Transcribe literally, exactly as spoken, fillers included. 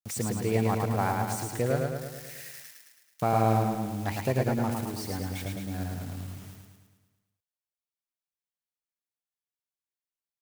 بس ماديا معتمد على نفسي وكده، فمحتاج اجمع فلوس يعني عشان